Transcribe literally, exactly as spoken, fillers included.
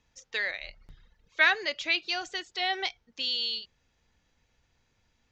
through it. From the tracheal system, the